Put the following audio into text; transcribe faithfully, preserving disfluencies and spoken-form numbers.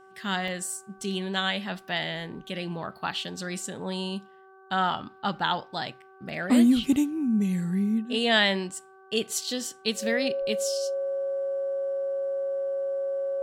because Dean and I have been getting more questions recently um, about like marriage. Are you getting married? And it's just, it's very, it's